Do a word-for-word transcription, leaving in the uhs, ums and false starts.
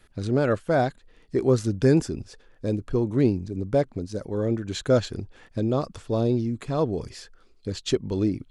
As a matter of fact, it was the Densons and the Pilgreens and the Beckmans that were under discussion, and not the Flying U cowboys, as Chip believed.